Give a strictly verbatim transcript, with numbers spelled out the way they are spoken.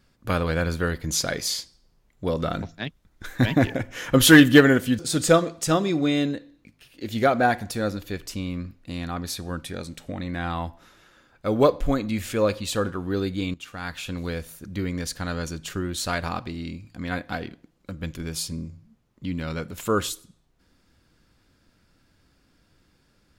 By the way, that is very concise. Well done. Well, thank, thank you. I'm sure you've given it a few. So tell me, tell me when, if you got back in two thousand fifteen, and obviously we're in two thousand twenty now, at what point do you feel like you started to really gain traction with doing this kind of as a true side hobby? I mean, I, I, I've been through this, and you know that the first